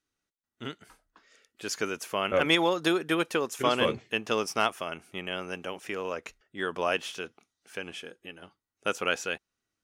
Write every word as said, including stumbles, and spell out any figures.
Mm. Just because it's fun. Oh. I mean, well, do it do it till it's it fun, fun. And, until it's not fun, you know, and then don't feel like you're obliged to finish it, you know. That's what I say.